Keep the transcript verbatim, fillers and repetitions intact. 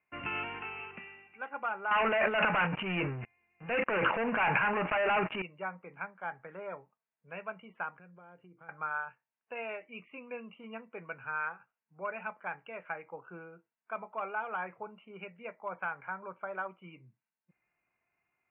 รัฐบาลลาวและรัฐบาลจีนได้เปิดโครงการทางรถไฟลาวจีนอย่างเป็นทางการไปแล้วในวันที่สามธันวาคมที่ผ่านมาแต่อีกสิ่งหนึ่งที่ยังเป็นปัญหาบ่ได้รับการแก้ไขก็คือกรรมกรลาวหลายคนที่เฮ็ดเวียกก่อสร้างทางรถไฟลาวจีน